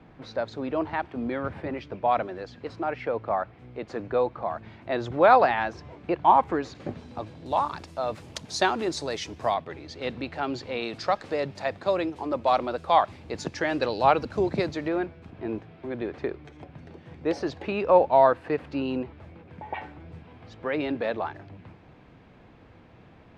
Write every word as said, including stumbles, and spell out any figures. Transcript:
stuff, so we don't have to mirror finish the bottom of this. It's not a show car, it's a go car. As well as it offers a lot of sound insulation properties. It becomes a truck bed type coating on the bottom of the car. It's a trend that a lot of the cool kids are doing, and we're gonna do it too. This is P O R fifteen spray-in bed liner.